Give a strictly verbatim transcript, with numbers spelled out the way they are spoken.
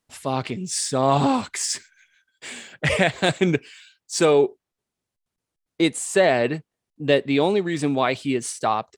fucking sucks. And so it's said that the only reason why he has stopped